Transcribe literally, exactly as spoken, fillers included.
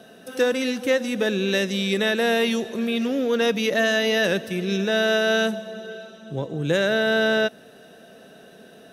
يفتري الكذب الذين لا يؤمنون بآيات الله وأولئك